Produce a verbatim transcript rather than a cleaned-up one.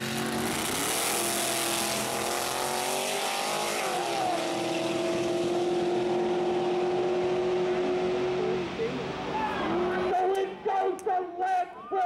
So it goes to Red Bull!